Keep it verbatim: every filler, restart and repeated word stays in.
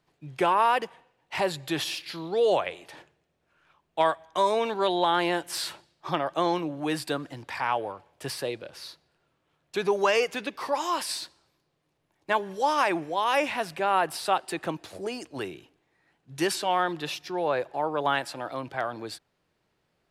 God has destroyed our own reliance on our own wisdom and power to save us through the way, through the cross. Now, why? Why has God sought to completely disarm, destroy our reliance on our own power and wisdom?